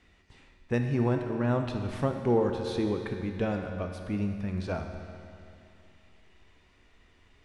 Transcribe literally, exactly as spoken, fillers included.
Then he went around to the front door to see what could be done about speeding things up.